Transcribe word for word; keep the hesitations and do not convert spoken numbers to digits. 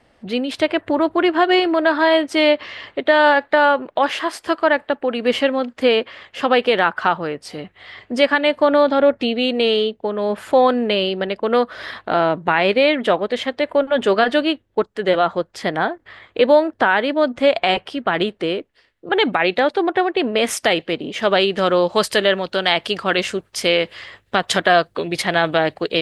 জিনিসটাকে পুরোপুরিভাবেই মনে হয় যে এটা একটা অস্বাস্থ্যকর একটা পরিবেশের মধ্যে সবাইকে রাখা হয়েছে, যেখানে কোনো ধরো টিভি নেই, কোনো ফোন নেই, মানে কোনো আহ, বাইরের জগতের সাথে কোনো যোগাযোগই করতে দেওয়া হচ্ছে না। এবং তারই মধ্যে একই বাড়িতে, মানে বাড়িটাও তো মোটামুটি মেস টাইপেরই, সবাই ধরো হোস্টেলের মতন একই ঘরে শুচ্ছে, পাঁচ ছটা বিছানা বা